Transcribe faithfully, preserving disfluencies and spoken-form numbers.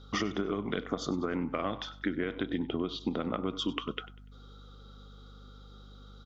nuschelte irgendetwas in seinen Bart, gewährte den Touristen dann aber Zutritt.